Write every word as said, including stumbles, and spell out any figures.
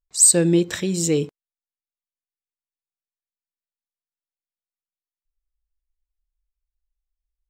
se maîtriser.